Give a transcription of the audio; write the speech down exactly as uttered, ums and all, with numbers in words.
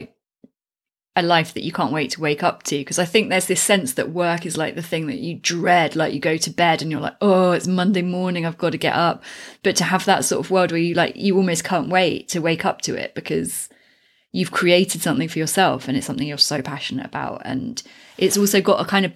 a life that you can't wait to wake up to, because I think there's this sense that work is like the thing that you dread, like you go to bed and you're like, oh, it's Monday morning, I've got to get up. But to have that sort of world where you like you almost can't wait to wake up to it because you've created something for yourself and it's something you're so passionate about, and it's also got a kind of